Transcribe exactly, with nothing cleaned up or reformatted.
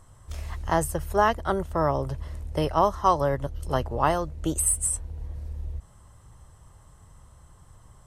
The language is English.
As the flag unfurled, they all hollered like wild beasts.